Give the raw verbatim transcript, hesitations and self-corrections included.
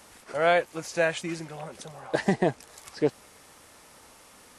All right, let's stash these and go hunt somewhere else. Let's go.